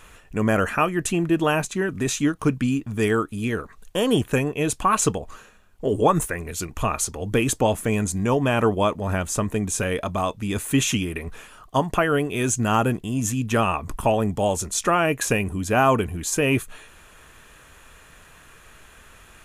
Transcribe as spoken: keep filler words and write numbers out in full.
No matter how your team did last year, this year could be their year. Anything is possible. Well, one thing isn't possible. Baseball fans, no matter what, will have something to say about the officiating. Umpiring is not an easy job. Calling balls and strikes, saying who's out and who's safe.